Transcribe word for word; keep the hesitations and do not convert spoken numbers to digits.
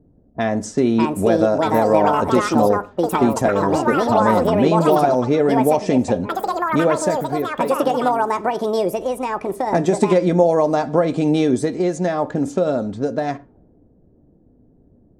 and see, and see whether, whether there are additional details, details that come in. Meanwhile, here in Washington, U S Secretary of State... And just to get you more on that breaking news, it is now confirmed... And just to get you more on that breaking news, it is now confirmed that there...